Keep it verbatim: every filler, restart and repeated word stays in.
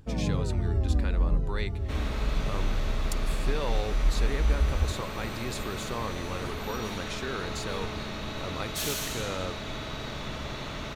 shows, and we were just kind of on a break. Um, Phil said, hey, I've got a couple so- ideas for a song. You want to record them? I'm like, sure. And so um, I took... Uh,